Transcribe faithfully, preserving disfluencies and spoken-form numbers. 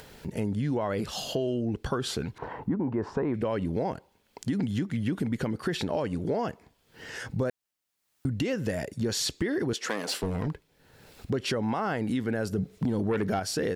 and you are a whole person, you can get saved all you want. You can, you can, you can become a Christian all you want. But you did that. Your spirit was transformed, but your mind, even as the you know word of God says,